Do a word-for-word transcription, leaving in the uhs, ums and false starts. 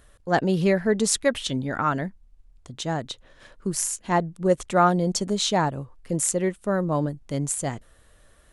Let me hear her description, Your Honor. The judge, who had withdrawn into the shadow, considered for a moment, then said,